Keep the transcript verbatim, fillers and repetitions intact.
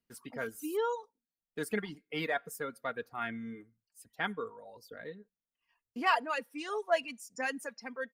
Just because I feel... there's going to be eight episodes by the time September rolls, right? Yeah, no, I feel like it's done September